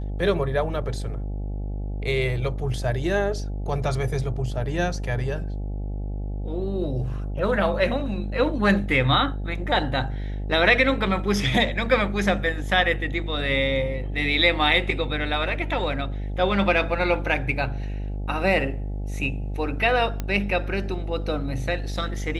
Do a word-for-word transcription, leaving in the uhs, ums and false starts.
pero morirá una persona. Eh, ¿lo pulsarías? ¿Cuántas veces lo pulsarías? ¿Qué harías? Uh, es, una- es un, es un buen tema, me encanta. La verdad que nunca me puse, nunca me puse a pensar este tipo de, de dilema ético, pero la verdad que está bueno, está bueno para ponerlo en práctica. A ver, si por cada vez que aprieto un botón me sale, son, sería